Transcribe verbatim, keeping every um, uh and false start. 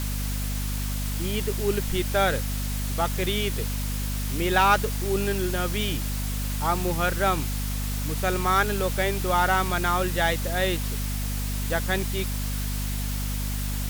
ईद उल फितर, बकरीद, मिलाद उन नबी आ मुहर्रम मुसलमान लोकनि द्वारा मनाओल जाइत अछि, जखन कि